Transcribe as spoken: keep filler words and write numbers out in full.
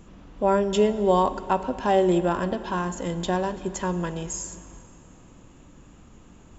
Waringin Walk, Upper Paya Lebar Underpass and Jalan Hitam Manis.